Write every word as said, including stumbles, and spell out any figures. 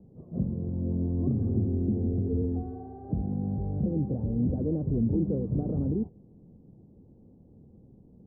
Entra en cadena cien punto es barra Madrid